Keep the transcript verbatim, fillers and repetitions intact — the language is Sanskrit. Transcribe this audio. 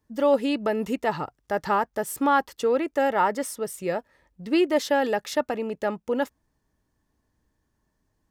द्रोही बन्धितः तथा तस्मात् चोरित राजस्वस्य द्विदशलक्षपरिमितं पुनः